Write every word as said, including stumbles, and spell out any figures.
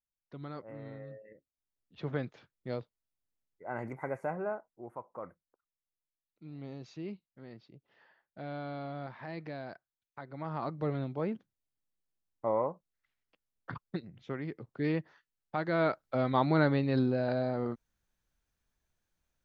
طب ما انا مم، آه شوف انت. يلا. انا هجيب حاجة سهلة وفكرت. ماشي ماشي. أه حاجة حجمها أكبر من الموبايل. اه. سوري، أوكي. حاجة أه معمولة من ال